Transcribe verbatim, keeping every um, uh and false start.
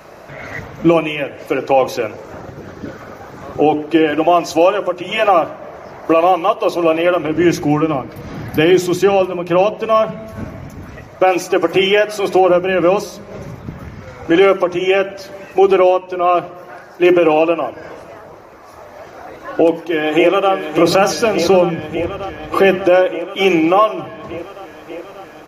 la ner för ett tag sedan. Och eh, de ansvariga partierna, bland annat då, som la ner de här byskolorna, det är ju Socialdemokraterna, Vänsterpartiet som står här bredvid oss, Miljöpartiet, Moderaterna, Liberalerna. Och eh, hela den processen som skedde innan